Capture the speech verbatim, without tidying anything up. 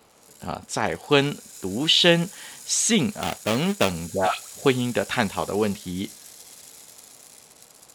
啊再婚、独身、性啊等等的婚姻的探讨的问题。